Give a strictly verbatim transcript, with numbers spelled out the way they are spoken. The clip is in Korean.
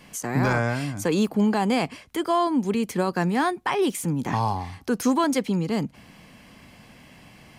있어요. 네. 그래서 이 공간에 뜨거운 물이 들어가면 빨리 익습니다. 아. 또 두 번째 비밀은